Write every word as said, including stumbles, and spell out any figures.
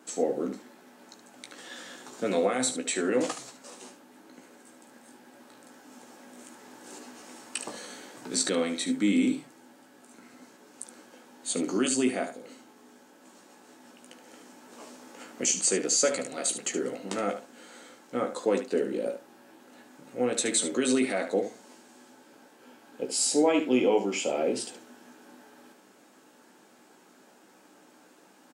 forward. Then the last material is going to be some grizzly hackle. I should say the second last material. We're not, not quite there yet. I want to take some grizzly hackle that's slightly oversized.